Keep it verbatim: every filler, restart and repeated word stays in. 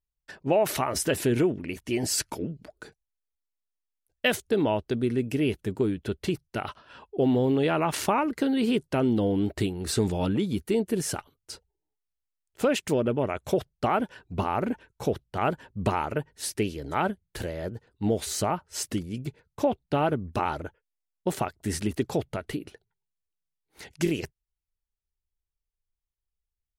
Vad fanns det för roligt i en skog? Efter maten ville Grete gå ut och titta om hon i alla fall kunde hitta någonting som var lite intressant. Först var det bara kottar, barr, kottar, barr, stenar, träd, mossa, stig, kottar, barr och faktiskt lite kottar till. Grete